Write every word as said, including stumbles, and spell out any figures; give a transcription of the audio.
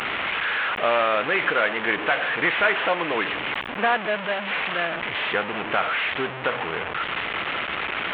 э, на экране, говорит, так, решай со мной. Да, да, да, да. Я думаю, так, что это такое?